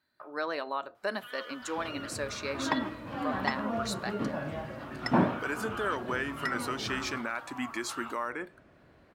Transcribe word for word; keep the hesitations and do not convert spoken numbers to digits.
Really a lot of benefit in joining an association from that perspective. But isn't there a way for an association not to be disregarded?